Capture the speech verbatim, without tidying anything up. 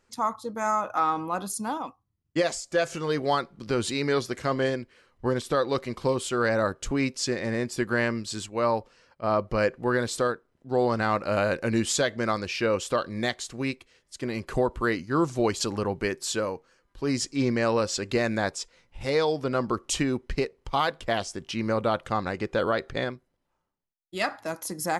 talked about, um, let us know. Yes, definitely want those emails to come in. We're going to start looking closer at our tweets and Instagrams as well. Uh, but we're going to start rolling out a, a new segment on the show starting next week. It's going to incorporate your voice a little bit. So please email us. Again, that's hail the number two pit podcast at gmail dot com. Did I get that right, Pam? Yep, that's exactly